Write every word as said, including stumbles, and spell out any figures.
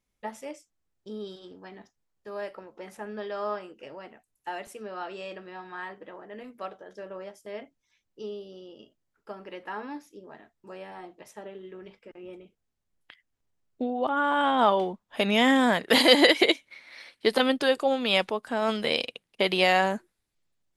clases y bueno, estuve como pensándolo en que bueno, a ver si me va bien o me va mal, pero bueno, no importa, yo lo voy a hacer y concretamos y bueno, voy a empezar el lunes que viene. ¡Wow! Genial. Yo también tuve como mi época donde quería